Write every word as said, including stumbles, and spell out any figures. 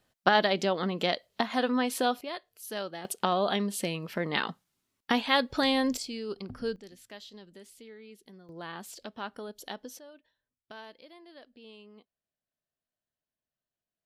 But I don't want to get ahead of myself yet, so that's all I'm saying for now. I had planned to include the discussion of this series in the last Apocalypse episode, but it ended up being